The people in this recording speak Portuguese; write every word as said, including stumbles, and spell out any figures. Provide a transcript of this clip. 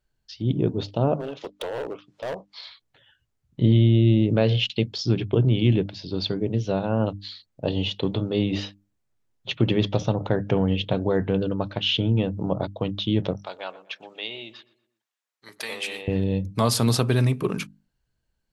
eu gostava, né? Fotógrafo e tal. E, mas a gente tem, precisou de planilha, precisou se organizar. A gente todo mês, tipo, de vez de passar no cartão, a gente tá guardando numa caixinha uma- a quantia para pagar no último mês. Entendi. É, Nossa, eu não saberia nem por onde